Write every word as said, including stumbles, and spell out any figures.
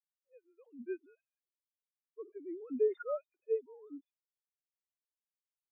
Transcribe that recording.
He has his own business. Look at me one day across the table and